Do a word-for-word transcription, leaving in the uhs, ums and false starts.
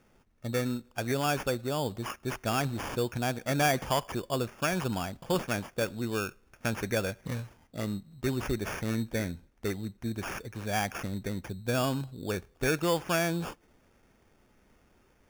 And then I realized, like, yo, this this guy, he's so connected. And then I talked to other friends of mine, close friends, that we were friends together. Yeah. And they would say the same thing. They would do the exact same thing to them with their girlfriends.